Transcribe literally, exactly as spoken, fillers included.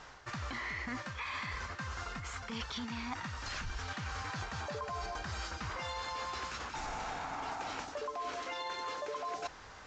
素敵ね。